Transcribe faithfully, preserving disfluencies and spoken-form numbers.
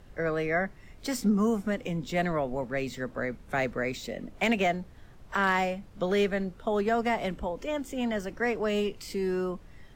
earlier, just movement in general will raise your vibration. And again, I believe in pole yoga and pole dancing as a great way to